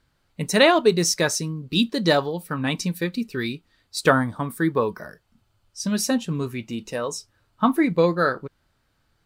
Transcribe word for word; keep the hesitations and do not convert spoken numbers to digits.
And today I'll be discussing Beat the Devil from nineteen fifty-three, starring Humphrey Bogart. Some essential movie details. Humphrey Bogart